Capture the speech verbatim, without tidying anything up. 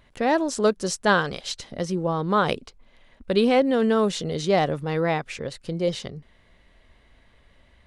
Traddles looked astonished, as he well might, but he had no notion as yet of my rapturous condition.